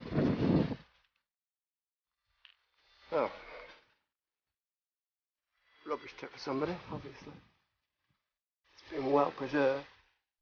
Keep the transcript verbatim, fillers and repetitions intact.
Oh. Rubbish tip for somebody, obviously. It's been well preserved.